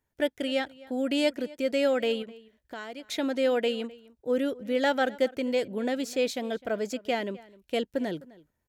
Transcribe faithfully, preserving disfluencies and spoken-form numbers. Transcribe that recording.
പ്രക്രിയ കൂടിയ കൃത്യതയോടെയും കാര്യക്ഷമതയോടെയും ഒരു വിളവർഗ്ഗത്തിന്റെ ഗുണവിശേഷങ്ങൾ പ്രവചിക്കാനും കെൽപ് നൽകും.